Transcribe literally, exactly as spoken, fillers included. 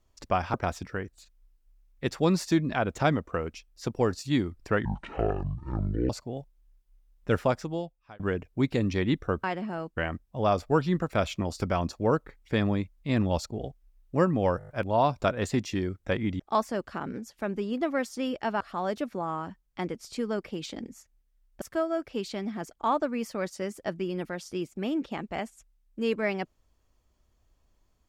by high passage rates. Its one student at a time approach supports you throughout your time in law school. Their flexible, hybrid, weekend J D program allows working professionals to balance work, family, and law school. Learn more at law dot s h u dot e d u. Also comes from the University of a College of Law and its two locations. The co-location has all the resources of the university's main campus, neighboring a